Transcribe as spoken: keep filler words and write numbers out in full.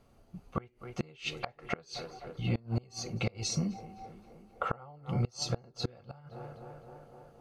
British actress Eunice Gayson, crowned Miss Venezuela